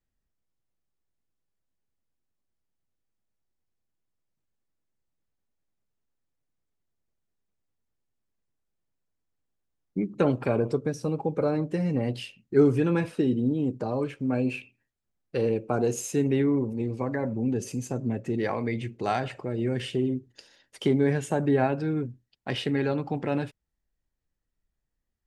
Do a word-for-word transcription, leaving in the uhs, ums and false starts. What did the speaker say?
Então, cara, eu tô pensando em comprar na internet. Eu vi numa feirinha e tal, mas é, parece ser meio, meio vagabundo, assim, sabe? Material meio de plástico. Aí eu achei, fiquei meio ressabiado, achei melhor não comprar na